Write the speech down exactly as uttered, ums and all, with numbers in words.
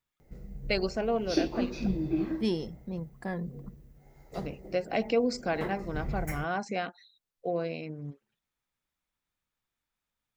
¿Te gusta el olor a eucalipto? Sí, me encanta. Ok, entonces hay que buscar en alguna farmacia o en,